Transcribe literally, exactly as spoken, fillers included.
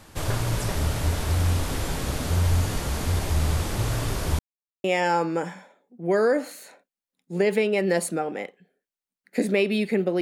am worth living in this moment. Because maybe you can believe